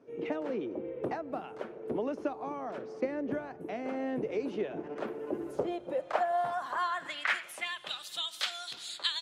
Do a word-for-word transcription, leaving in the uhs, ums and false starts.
Kelly, Eva, Melissa R, Sandra, and Asia.